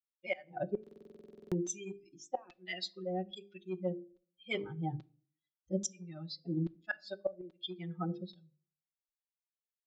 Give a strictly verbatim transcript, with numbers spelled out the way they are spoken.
Ja, og det man siger, i starten, da jeg skulle lære at kigge på de her hænder her, der tænkte jeg også, at først så går vi og kigger en håndfasong.